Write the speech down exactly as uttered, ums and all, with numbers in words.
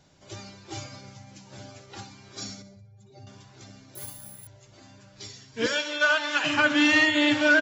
إلا الحبيب